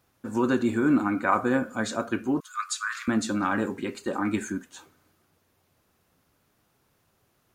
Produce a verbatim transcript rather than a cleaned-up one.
wurde die Höhenangabe als Attribut an zweidimensionale Objekte angefügt.